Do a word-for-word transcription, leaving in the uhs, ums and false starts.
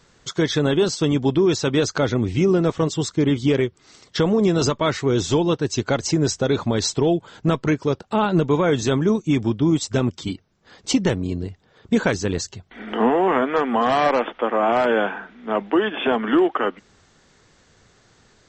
Чиновенство не будуе сабе, скажем, виллы на французскай рыв'еры, чаму не назапашвае золата ці карціны старых майстроў, напрыклад, а набываюць зямлю і будуюць дамкі. Ці даміны. Міхась Залескі. Ну, яна мара старая. Набыць зямлю, каб